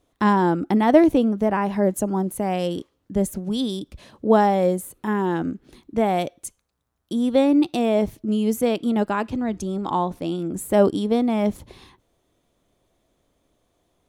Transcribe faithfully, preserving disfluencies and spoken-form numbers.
Um, another thing that I heard someone say this week was um, that even if music, you know, God can redeem all things. So even if